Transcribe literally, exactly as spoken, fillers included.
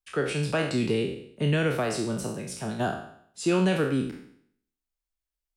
subscriptions by due date and notifies you when something's coming up, so you'll never be